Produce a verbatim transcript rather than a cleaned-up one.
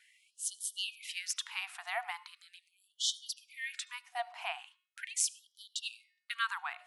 Since they refused to pay for their mending anymore, she was preparing to make them pay. Pretty smart, don't you? In other ways.